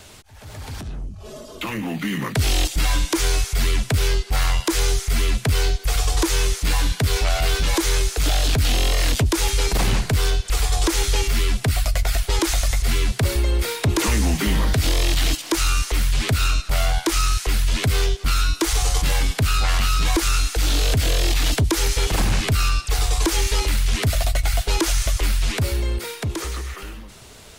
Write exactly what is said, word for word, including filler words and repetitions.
Jungle Demon.